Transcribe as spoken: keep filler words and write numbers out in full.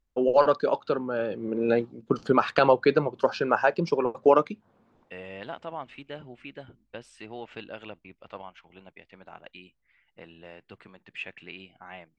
ورقي اكتر ما من يكون في محكمه وكده؟ ما بتروحش المحاكم، شغلك ورقي؟ آه لا طبعا في ده وفي ده، بس هو في الاغلب بيبقى طبعا شغلنا بيعتمد على ايه، الدوكيمنت بشكل ايه عام.